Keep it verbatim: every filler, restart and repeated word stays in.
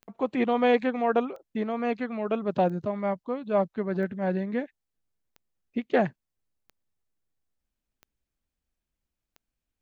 आपको तीनों में एक एक मॉडल तीनों में एक एक मॉडल बता देता हूँ मैं आपको, जो आपके बजट में आ जाएंगे। ठीक है।